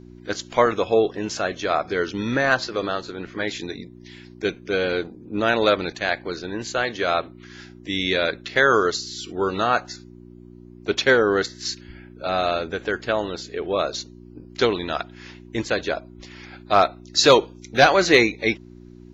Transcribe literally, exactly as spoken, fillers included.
That's part of the whole inside job. There's massive amounts of information that, you, that the nine eleven attack was an inside job. The uh, terrorists were not the terrorists uh, that they're telling us it was. Totally not. Inside job. Uh, so that was a, a